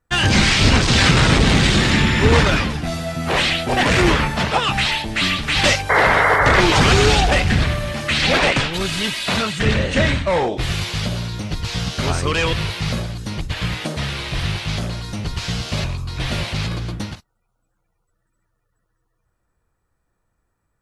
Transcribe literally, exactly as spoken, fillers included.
ケーオー。恐れを。